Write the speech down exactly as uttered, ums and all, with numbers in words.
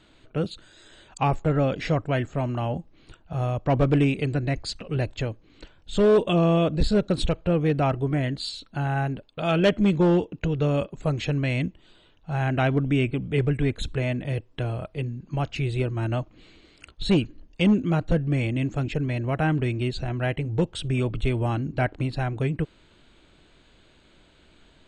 after a short while from now, uh, probably in the next lecture. So uh, this is a constructor with arguments, and uh, let me go to the function main, and I would be able to explain it uh, in much easier manner. See, in method main, in function main, what I am doing is I am writing books b obj one. That means I am going to